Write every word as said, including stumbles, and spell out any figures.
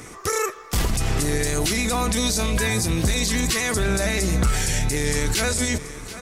Yeah, we gon' do some things, some things you can't relate. Yeah, cause we